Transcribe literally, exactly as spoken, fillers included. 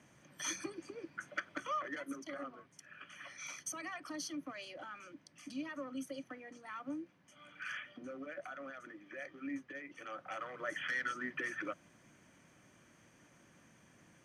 I got no comment. So I got a question for you. Um, do you have a release date for your new album? You know what? I don't have an exact release date, and I, I don't like saying release dates because I